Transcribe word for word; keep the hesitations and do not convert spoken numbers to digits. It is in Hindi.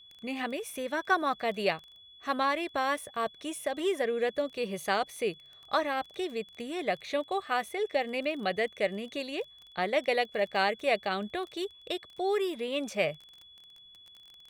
ने हमें सेवा का मौका दिया। हमारे पास आपकी सभी ज़रूरतों के हिसाब से और आपके वित्तीय लक्ष्यों को हासिल करने में मदद करने के लिए अलग अलग प्रकार के अकाउंटों की एक पूरी रेंज है।